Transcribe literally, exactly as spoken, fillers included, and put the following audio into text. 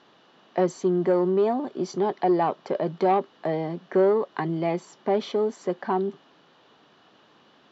A single male is not allowed to adopt a girl unless special circumstances